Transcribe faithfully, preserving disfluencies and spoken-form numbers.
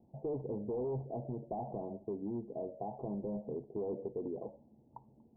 Dancers of various ethnic backgrounds were used as background dancers throughout the video.